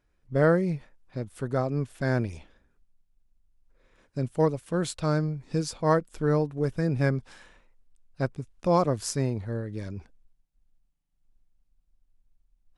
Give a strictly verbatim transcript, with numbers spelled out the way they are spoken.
Barry had forgotten Fanny. Then for the first time his heart thrilled within him at the thought of seeing her again.